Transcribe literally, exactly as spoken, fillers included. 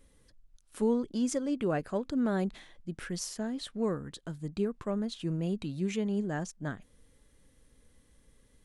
Full easily do I call to mind the precise words of the dear promise you made to Eugenie last night.